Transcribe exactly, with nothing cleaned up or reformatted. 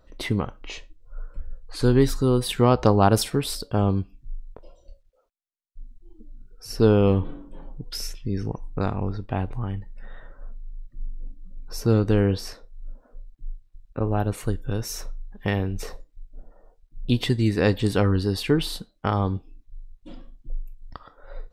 too much. So basically, let's draw out the lattice first. Um, so, oops, these that was a bad line. So there's a lattice like this, and each of these edges are resistors. Um,